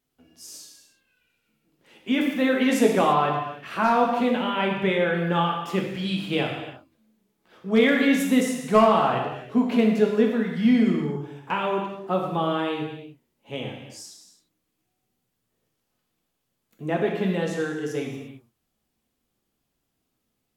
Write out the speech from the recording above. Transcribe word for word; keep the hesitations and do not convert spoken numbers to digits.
If there is a God, how can I bear not to be him? Where is this God who can deliver you out of my hands? Nebuchadnezzar is a